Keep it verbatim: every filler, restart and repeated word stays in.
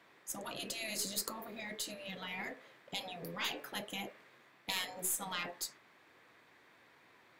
So what you do is you just go over here to your layer and you right click it and select